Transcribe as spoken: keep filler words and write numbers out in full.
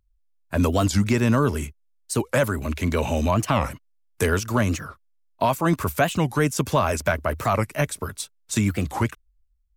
And the ones who get in early so everyone can go home on time. There's Grainger, offering professional-grade supplies backed by product experts so you can quickly